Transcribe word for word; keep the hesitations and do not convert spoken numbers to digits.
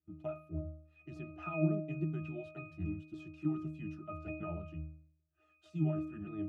The platform is empowering individuals and teams to secure the future of technology. C Y three million